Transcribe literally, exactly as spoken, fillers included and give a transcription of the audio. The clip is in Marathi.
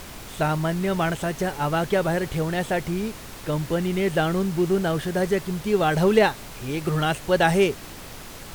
सामान्य माणसाच्या आवाक्याबाहेर ठेवण्यासाठी कंपनीने जाणून बुजून औषधाच्या किमती वाढवल्या हे घृणास्पद आहे.